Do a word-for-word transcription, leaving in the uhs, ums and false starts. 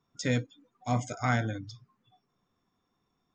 tip of the island.